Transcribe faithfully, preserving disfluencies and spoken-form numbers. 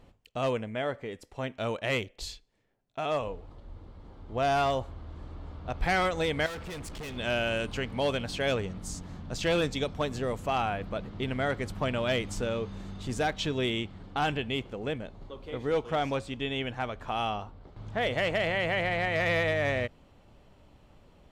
Oh, in America it's zero point zero eight. Oh. Well, apparently Americans can uh, drink more than Australians. Australians, you got zero point zero five, but in America it's zero point zero eight, so she's actually underneath the limit. Location, the real please. Crime was you didn't even have a car. Hey, hey, hey, hey, hey, hey, hey, hey, hey, hey.